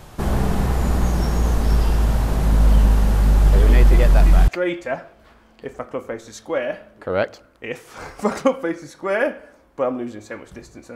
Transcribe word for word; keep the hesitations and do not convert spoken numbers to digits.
So we need to get that back. Straighter if my club face is square. Correct. If my club face is square, but I'm losing so much distance.